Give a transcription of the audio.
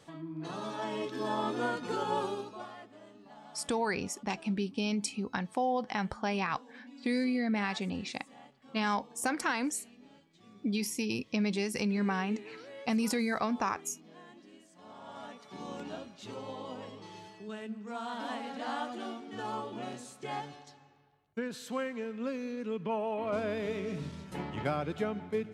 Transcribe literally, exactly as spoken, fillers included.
Stories that can begin to unfold and play out through your imagination. Now, sometimes you see images in your mind, and these are your own thoughts. When right out of nowhere stepped this swinging little boy. You gotta jump it